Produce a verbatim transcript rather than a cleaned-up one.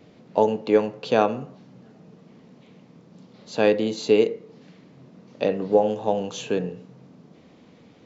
Ong Tiong Khiam, Saiedah Said and Wong Hong Suen